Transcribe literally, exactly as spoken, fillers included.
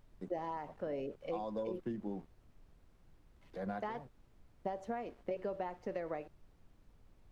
Exactly. All it, those it, people, they're not that, there. That's right. They go back to their regular